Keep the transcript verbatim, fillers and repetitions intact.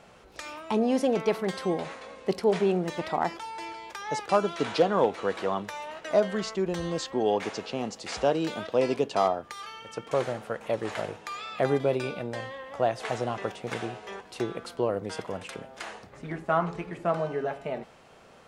and using a different tool, the tool being the guitar. As part of the general curriculum, every student in the school gets a chance to study and play the guitar. It's a program for everybody. Everybody in the class has an opportunity to explore a musical instrument. See your thumb, take your thumb on your left hand.